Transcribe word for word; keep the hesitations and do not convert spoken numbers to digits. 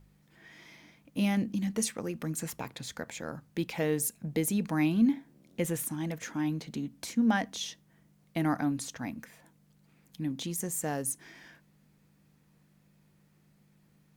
And, you know, this really brings us back to scripture, because busy brain is a sign of trying to do too much in our own strength. You know, Jesus says,